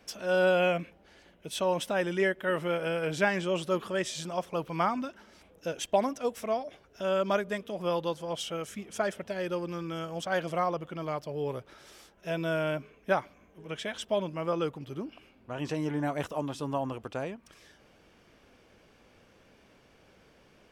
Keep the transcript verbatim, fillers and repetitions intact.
Uh, het zal een steile leercurve uh, zijn zoals het ook geweest is in de afgelopen maanden. Uh, spannend ook vooral. Uh, maar ik denk toch wel dat we als uh, vier, vijf partijen dat we een, uh, ons eigen verhaal hebben kunnen laten horen. En uh, ja, wat ik zeg, spannend maar wel leuk om te doen. Waarin zijn jullie nou echt anders dan de andere partijen?